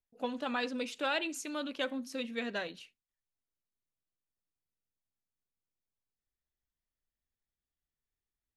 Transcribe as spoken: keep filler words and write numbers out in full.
Conta mais uma história em cima do que aconteceu de verdade.